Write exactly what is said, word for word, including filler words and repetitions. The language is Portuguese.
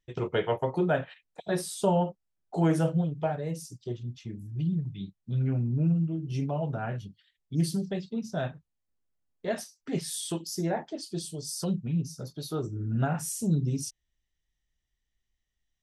entrou para ir para a faculdade. Cara, é só coisa ruim. Parece que a gente vive em um mundo de maldade. Isso me faz pensar. E as pessoas, será que as pessoas são ruins? As pessoas nascem desse